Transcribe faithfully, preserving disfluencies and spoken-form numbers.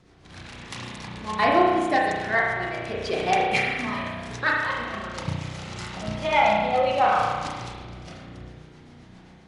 I hope this doesn't hurt when it hits your head. Okay, here we go.